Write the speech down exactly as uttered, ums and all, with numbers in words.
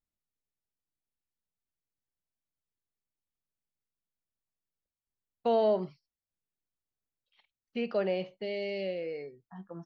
Con, sí, con este, ay, ¿cómo